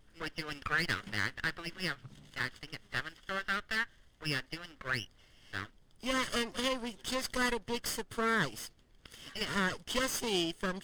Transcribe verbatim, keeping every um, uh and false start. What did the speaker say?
We're doing great on that. I believe we have, I think it's seven stores out there. We are doing great, so. Yeah, and hey, we just got a big surprise. Uh, Jesse from